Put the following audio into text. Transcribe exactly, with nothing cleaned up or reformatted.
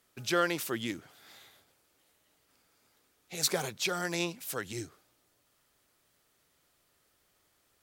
a journey for you. He's got a journey for you.